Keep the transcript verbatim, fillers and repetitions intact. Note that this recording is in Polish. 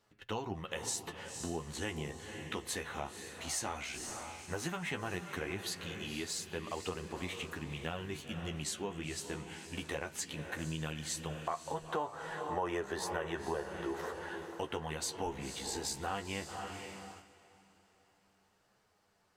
Ptorum est, błądzenie, to cecha pisarzy. Nazywam się Marek Krajewski i jestem autorem powieści kryminalnych. Innymi słowy, jestem literackim kryminalistą. A oto moje wyznanie błędów. Oto moja spowiedź, zeznanie